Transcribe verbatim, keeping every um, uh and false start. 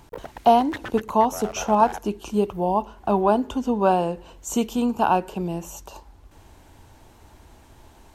And, because the tribes declared war, I went to the well, seeking the alchemist.